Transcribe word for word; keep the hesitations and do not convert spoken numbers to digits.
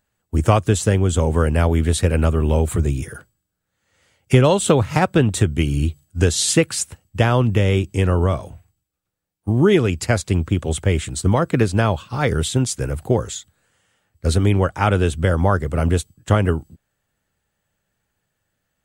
We thought this thing was over, and now we've just hit another low for the year. It also happened to be the sixth down day in a row, really testing people's patience. The market is now higher since then, of course. Doesn't mean we're out of this bear market, but I'm just trying to